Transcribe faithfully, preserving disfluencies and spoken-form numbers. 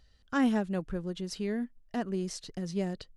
I have no privileges here, at least as yet.